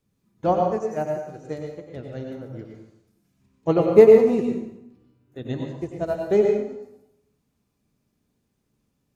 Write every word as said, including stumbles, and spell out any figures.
¿Dónde se hace presente el reino de Dios? Por lo que Él dice, tenemos que estar atentos